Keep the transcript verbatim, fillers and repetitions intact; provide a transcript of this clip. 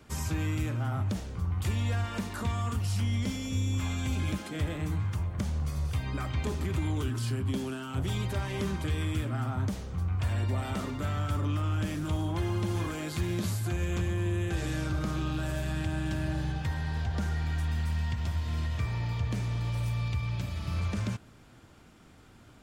Sera ti accorgi che l'atto più dolce di una vita intera è guardarla e non resisterle.